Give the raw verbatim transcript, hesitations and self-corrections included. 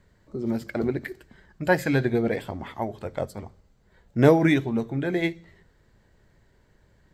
እዚ መስቀል ምልክት እንታይ ስለ ድገበረ ኢኻ ማሓው ተቃጽሎ ነውሪ ይኽብለኩም ደለ